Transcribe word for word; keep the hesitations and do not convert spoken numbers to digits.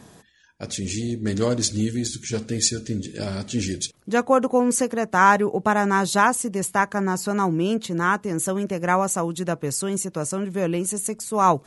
atingir melhores níveis do que já têm sido atingidos. De acordo com o secretário, o Paraná já se destaca nacionalmente na atenção integral à saúde da pessoa em situação de violência sexual.